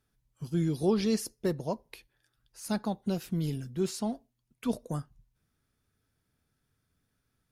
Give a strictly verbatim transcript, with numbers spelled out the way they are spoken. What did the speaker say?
Rue Roger Speybrock, cinquante-neuf mille deux cents Tourcoing